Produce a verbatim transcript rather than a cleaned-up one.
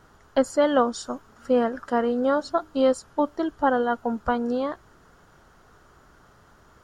Es celoso, fiel, cariñoso y es útil para la compañía.